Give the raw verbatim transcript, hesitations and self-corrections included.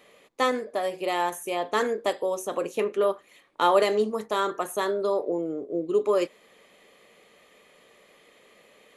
tanta desgracia, tanta cosa. Por ejemplo, ahora mismo estaban pasando un, un grupo de